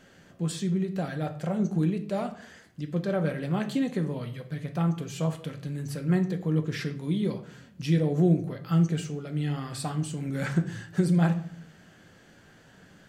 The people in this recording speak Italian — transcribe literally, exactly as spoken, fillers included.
possibilità e la tranquillità di poter avere le macchine che voglio, perché tanto il software tendenzialmente quello che scelgo io gira ovunque, anche sulla mia Samsung Smart